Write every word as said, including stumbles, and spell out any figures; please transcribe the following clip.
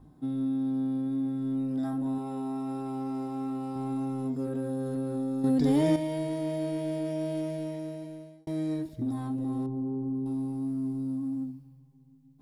Namo Gurudev.